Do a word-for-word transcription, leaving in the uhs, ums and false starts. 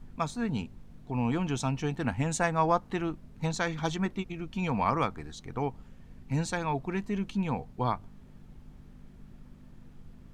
まあ、すでにこのよんじゅうさんちょうえんというのは返済が終わってる、返済始めている企業もあるわけですけど、返済が遅れている企業は